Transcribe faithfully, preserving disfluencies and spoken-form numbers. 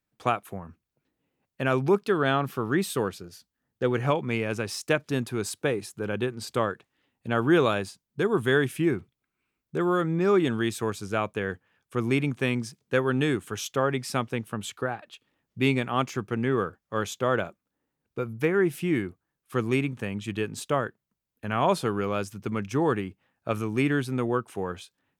platform. And I looked around for resources that would help me as I stepped into a space that I didn't start. And I realized there were very few. There were a million resources out there for leading things that were new, for starting something from scratch, being an entrepreneur or a startup, but very few for leading things you didn't start. And I also realized that the majority of the leaders in the workforce